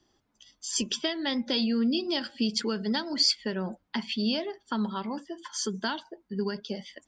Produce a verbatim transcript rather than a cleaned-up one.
Seg tama n tayunin iɣef yettwabna usefru, afyir, tameɣrut, taṣeddart d wakat.